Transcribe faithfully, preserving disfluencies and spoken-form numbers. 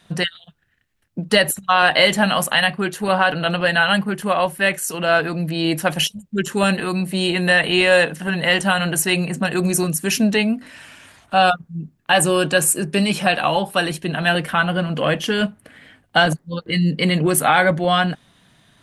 der, der zwar Eltern aus einer Kultur hat und dann aber in einer anderen Kultur aufwächst oder irgendwie zwei verschiedene Kulturen irgendwie in der Ehe von den Eltern und deswegen ist man irgendwie so ein Zwischending. Ähm, also das bin ich halt auch, weil ich bin Amerikanerin und Deutsche, also in, in den U S A geboren.